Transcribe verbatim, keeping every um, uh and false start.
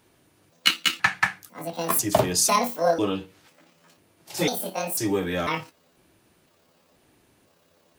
As you can see, for yourself, we'll see where we are.